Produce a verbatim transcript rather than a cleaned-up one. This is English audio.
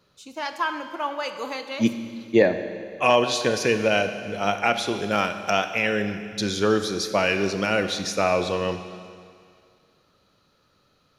She's had time to put on weight. Go ahead, Jason. Yeah. Uh, I was just going to say that uh, absolutely not. Uh, Erin deserves this fight. It doesn't matter if she styles on him.